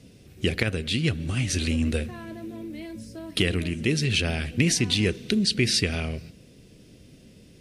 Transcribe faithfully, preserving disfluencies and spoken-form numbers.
e a cada dia mais linda. Quero lhe desejar, nesse dia tão especial,